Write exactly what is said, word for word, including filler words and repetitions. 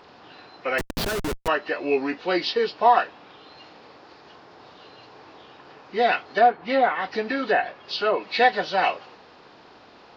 But I can tell you a part that will replace his part. Yeah, that, yeah, I can do that. So, check us out.